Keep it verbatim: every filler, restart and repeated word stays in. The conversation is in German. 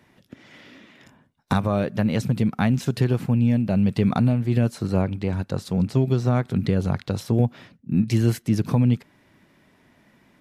Aber dann erst mit dem einen zu telefonieren, dann mit dem anderen wieder zu sagen, der hat das so und so gesagt und der sagt das so. Dieses, diese Kommunikation